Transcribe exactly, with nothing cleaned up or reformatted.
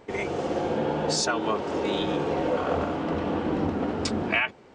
some of the uh,